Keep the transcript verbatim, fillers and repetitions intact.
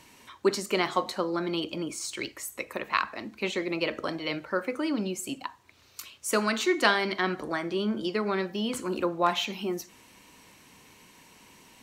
which is gonna help to eliminate any streaks that could have happened because you're gonna get it blended in perfectly when you see that. So once you're done um, blending either one of these, I want you to wash your hands